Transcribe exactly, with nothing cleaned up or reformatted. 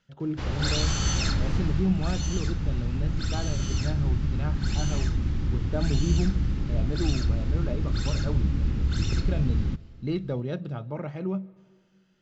كل الكلام دوّة، باحس إن فيهم مواهب حلوة جدًا لو الناس دي فعلًا اديناها واديناها حقها و واهتموا بيهم هيعملوا هيعملوا لعيبة كبار أوي، الفكرة إن ال ليه الدوريات بتاعة برّه حلوة